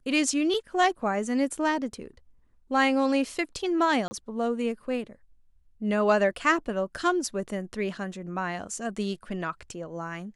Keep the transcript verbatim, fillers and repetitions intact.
It is unique likewise in its latitude, lying only fifteen miles below the equator. No other capital comes within three hundred miles of the equinoctial line.